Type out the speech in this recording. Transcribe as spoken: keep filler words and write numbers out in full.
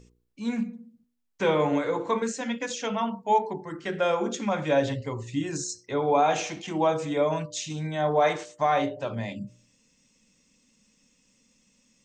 Então, eu comecei a me questionar um pouco, porque da última viagem que eu fiz, eu acho que o avião tinha Wi-Fi também.